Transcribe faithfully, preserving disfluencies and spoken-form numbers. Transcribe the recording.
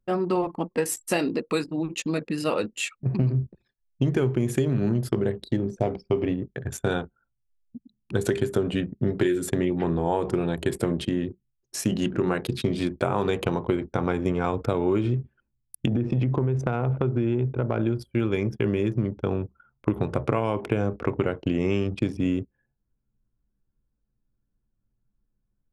andou acontecendo depois do último episódio? Então, eu pensei muito sobre aquilo, sabe? Sobre essa, essa questão de empresa ser meio monótono, na questão de seguir para o marketing digital, né? Que é uma coisa que está mais em alta hoje. E decidi começar a fazer trabalhos freelancer mesmo, então, por conta própria, procurar clientes e